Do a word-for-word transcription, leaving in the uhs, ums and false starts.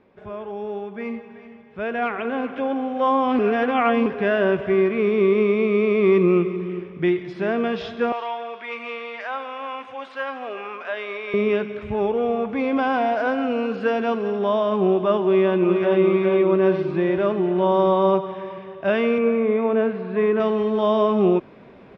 فلعنة الله على الكافرين بئس ما اشتروا به أنفسهم أن يكفروا بما أنزل الله بغيا أن ينزل الله أن ينزل الله